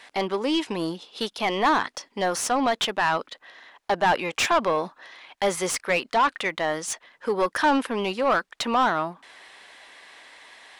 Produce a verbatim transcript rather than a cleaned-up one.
And believe me, he cannot know so much about, about your trouble as this great doctor does, who will come from New York tomorrow.